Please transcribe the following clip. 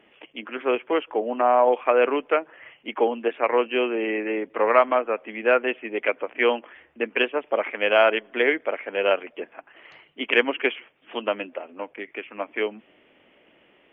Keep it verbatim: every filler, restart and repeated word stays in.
incluso después con una hoja de ruta y con un desarrollo de, de programas, de actividades y de captación de empresas para generar empleo y para generar riqueza. Y creemos que es fundamental, ¿no? que, que es una acción